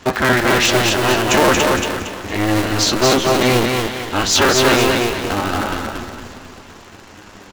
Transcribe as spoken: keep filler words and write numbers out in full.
congregations in Georgia, and supposedly, uh, certainly, uh,